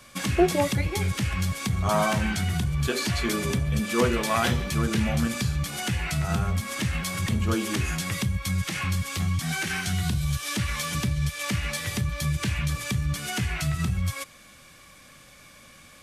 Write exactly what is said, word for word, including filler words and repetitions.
There's one right here. Um, just to enjoy the life, enjoy the moment, um, enjoy youth.